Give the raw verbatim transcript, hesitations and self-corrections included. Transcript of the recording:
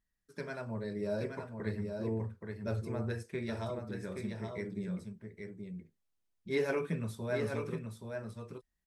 tema de la moralidad y por, por ejemplo, por ejemplo, las últimas veces que he viajado, he utilizado siempre Airbnb. Siempre Airbnb. Y es algo que nos sube a nosotros, nos sube a nosotros